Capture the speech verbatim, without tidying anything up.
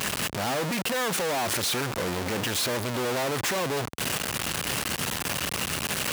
Now be careful, officer, or you'll get yourself into a lot of trouble.